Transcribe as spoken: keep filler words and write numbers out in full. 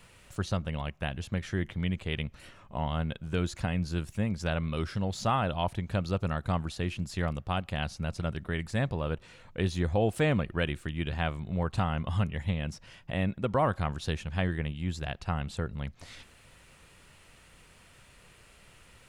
for something like that. Just make sure you're communicating on those kinds of things. That emotional side often comes up in our conversations here on the podcast, and that's another great example of it. Is your whole family ready for you to have more time on your hands? And the broader conversation of how you're going to use that time, certainly.